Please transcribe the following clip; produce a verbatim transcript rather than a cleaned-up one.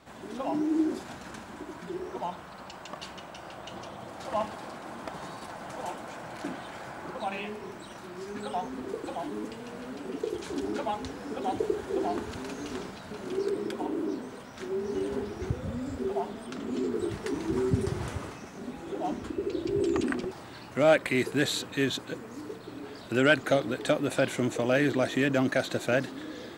Come on. Come on. Come on. Come on. Come on in. Come on. Come on. Come on. Come on. Come on. Come on. Come on. Come on. Right, Keith, this is the red cock that topped the Fed from Falaise last year, Doncaster Fed.